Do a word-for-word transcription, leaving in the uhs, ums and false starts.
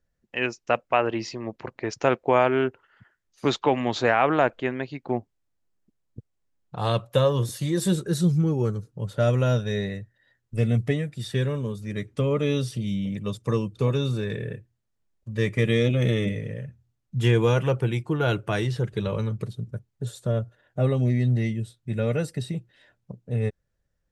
Está padrísimo porque es tal cual, pues como se habla aquí en México. Adaptado, sí, eso es, eso es muy bueno. O sea, habla de, del empeño que hicieron los directores y los productores de, de querer eh, llevar la película al país al que la van a presentar. Eso está, habla muy bien de ellos. Y la verdad es que sí.